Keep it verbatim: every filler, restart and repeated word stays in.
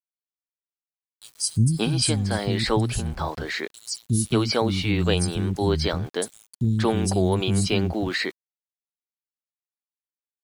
您现在收听到的是由肖旭为您播讲的中国民间故事。